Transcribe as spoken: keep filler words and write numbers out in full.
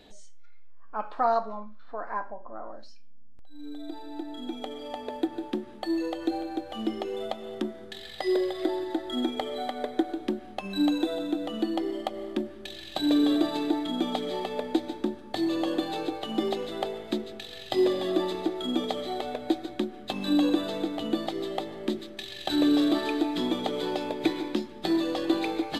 a problem for apple growers.